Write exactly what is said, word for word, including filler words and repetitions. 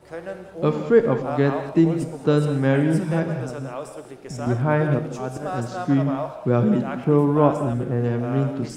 Afraid of getting eaten, Mary hid behind her father and screamed while he threw rocks in an attempt to